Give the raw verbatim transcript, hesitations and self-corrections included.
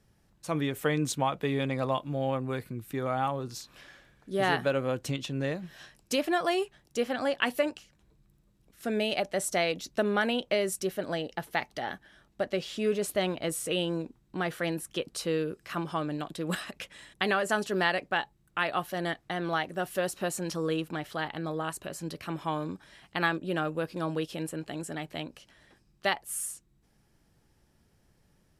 Some of your friends might be earning a lot more and working fewer hours. Yeah. Is there a bit of a tension there? Definitely, definitely. I think for me at this stage, the money is definitely a factor, but the hugest thing is seeing my friends get to come home and not do work. I know it sounds dramatic, but I often am like the first person to leave my flat and the last person to come home, and I'm, you know, working on weekends and things, and I think that's